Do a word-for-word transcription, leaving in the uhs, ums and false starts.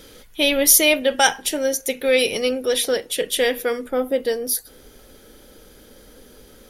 He received a bachelor's degree in English literature from Providence.